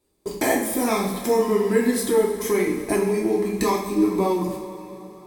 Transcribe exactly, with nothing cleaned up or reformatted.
and found former Minister of Trade, and we will be talking about